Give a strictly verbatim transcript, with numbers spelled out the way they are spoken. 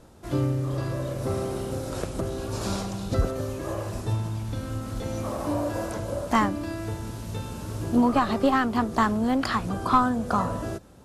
แต่มุกอยากให้พี่อาร์มทำตามเงื่อนไขมุกข้อหนึ่งก่อน